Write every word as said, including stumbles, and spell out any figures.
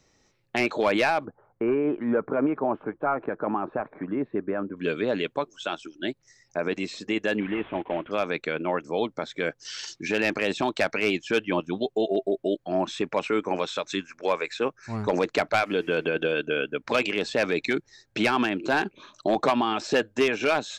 incroyable. Et le premier constructeur qui a commencé à reculer, c'est B M W. À l'époque, vous vous en souvenez, avait décidé d'annuler son contrat avec euh, Northvolt parce que j'ai l'impression qu'après étude, ils ont dit oh, « Oh, oh, oh, on c'est pas sûr qu'on va sortir du bois avec ça, ouais. qu'on va être capable de, de, de, de, de progresser avec eux. » Puis en même temps, on commençait déjà